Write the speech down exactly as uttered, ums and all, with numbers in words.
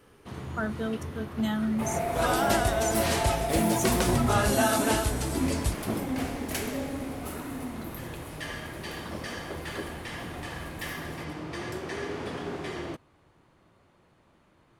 Or build book nouns.